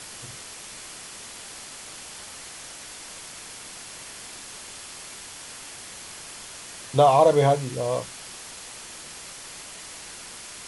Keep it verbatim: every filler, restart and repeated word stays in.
لا، عربي هادي اه.